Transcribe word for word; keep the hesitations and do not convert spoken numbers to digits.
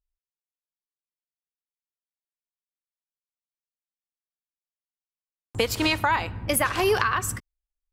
Bitch, give me a fry. Is that how you ask?